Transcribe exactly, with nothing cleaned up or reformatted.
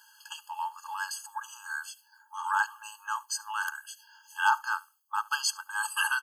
People over the last forty years will write me notes and letters, and I've got my basement there.